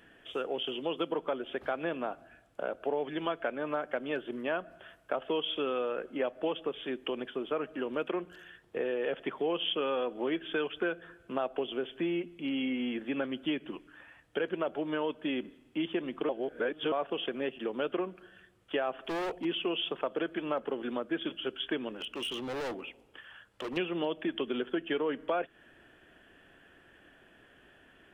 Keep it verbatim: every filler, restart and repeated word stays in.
Ο σεισμός δεν προκάλεσε κανένα πρόβλημα, κανένα, καμία ζημιά, καθώς η απόσταση των εξήντα τεσσάρων χιλιόμετρων ευτυχώς βοήθησε ώστε να αποσβεστεί η δυναμική του. Πρέπει να πούμε ότι είχε μικρό βάθος εννέα χιλιόμετρων και αυτό ίσως θα πρέπει να προβληματίσει τους επιστήμονες, τους σεισμολόγους. Τονίζουμε ότι τον τελευταίο καιρό υπάρχει